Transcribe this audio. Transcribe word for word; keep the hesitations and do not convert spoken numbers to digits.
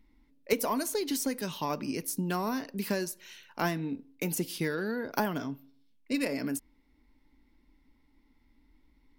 It's honestly just like a hobby. It's not because I'm insecure. I don't know. Maybe I am insecure.